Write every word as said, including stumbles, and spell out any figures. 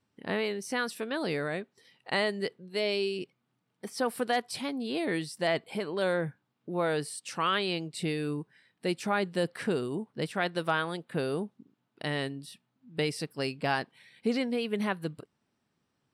I mean, it sounds familiar, right? And they, so for that ten years that Hitler was trying to, they tried the coup, they tried the violent coup, and basically got, he didn't even have the,